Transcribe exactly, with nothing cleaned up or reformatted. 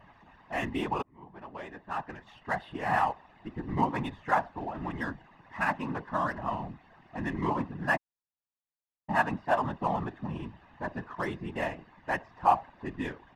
and be able to move in a way that's not going to stress you out, because moving is stressful. And when you're packing the current home and then moving to the next, having settlements all in between, that's a crazy day. That's tough to do.